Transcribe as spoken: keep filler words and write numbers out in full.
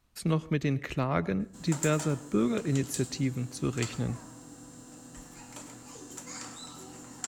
ist noch mit den Klagen diverser Bürgerinitiativen zu rechnen.